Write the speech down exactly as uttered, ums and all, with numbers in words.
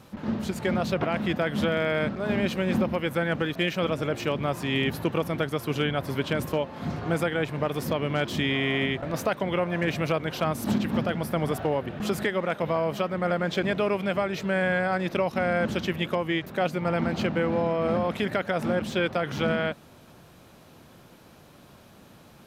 Wszystkie nasze braki, także no nie mieliśmy nic do powiedzenia, byli pięćdziesiąt razy lepsi od nas i w stu procentach zasłużyli na to zwycięstwo. My zagraliśmy bardzo słaby mecz i no z taką grą nie mieliśmy żadnych szans przeciwko tak mocnemu zespołowi. Wszystkiego brakowało, w żadnym elemencie nie dorównywaliśmy ani trochę przeciwnikowi, w każdym elemencie było o kilka klas lepszy, także